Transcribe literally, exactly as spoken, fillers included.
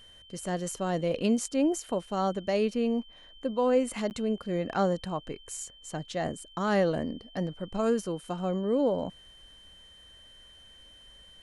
To satisfy their instincts for father baiting, the boys had to include other topics, such as Ireland and the proposal for Home Rule.